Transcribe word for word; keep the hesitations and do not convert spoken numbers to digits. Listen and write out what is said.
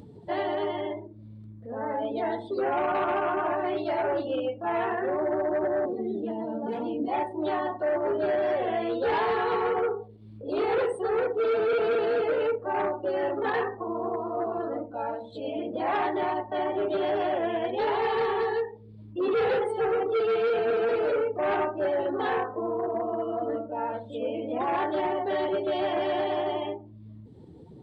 Каяшняя и порожья, время снятое, и судика первоколка, щадя перверя, и судика первоколка, щадя перверя.